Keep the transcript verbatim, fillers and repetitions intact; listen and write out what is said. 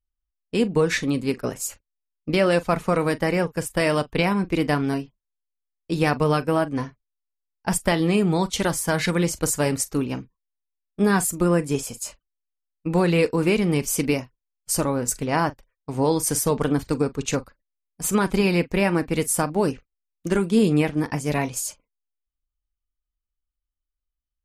и больше не двигалась. Белая фарфоровая тарелка стояла прямо передо мной. Я была голодна. Остальные молча рассаживались по своим стульям. Нас было десять. Более уверенные в себе, суровый взгляд, волосы собраны в тугой пучок, смотрели прямо перед собой, другие нервно озирались.